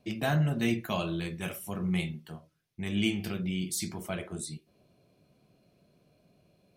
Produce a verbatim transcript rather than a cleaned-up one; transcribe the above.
Il danno dei Colle der Formento nell'intro di Si può fare così.